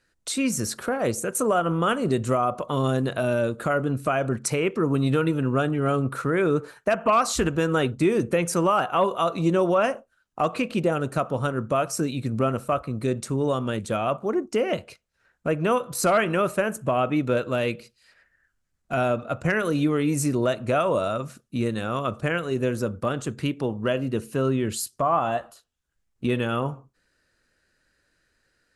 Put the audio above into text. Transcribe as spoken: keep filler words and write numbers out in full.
Jesus Christ, that's a lot of money to drop on a carbon fiber taper when you don't even run your own crew. That boss should have been like, dude, thanks a lot. I'll, I'll you know what? I'll kick you down a couple hundred bucks so that you can run a fucking good tool on my job. What a dick. Like, no, sorry, no offense, Bobby, but like, uh, apparently you were easy to let go of, you know, apparently there's a bunch of people ready to fill your spot, you know.